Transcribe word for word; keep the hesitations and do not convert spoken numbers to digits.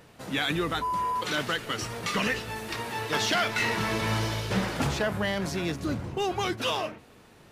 Yeah, and you're about to their breakfast. Got it? Yes, Chef! Chef Ramsay is like, oh my God!